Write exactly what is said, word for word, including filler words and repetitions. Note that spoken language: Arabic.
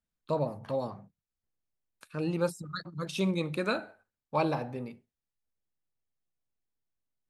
طبعا طبعا. خلي بس معاك معاك شنجن كده، ولع الدنيا.